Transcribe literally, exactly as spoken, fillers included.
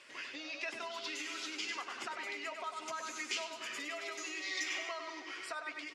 Em questão de rios de rima, sabe que eu faço a divisão. E hoje eu me estimo, mano, sabe que